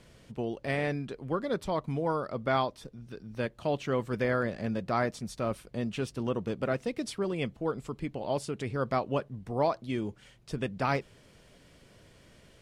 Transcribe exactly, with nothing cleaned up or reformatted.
And we're going to talk more about the, the culture over there and the diets and stuff in just a little bit. But I think it's really important for people also to hear about what brought you to the diet.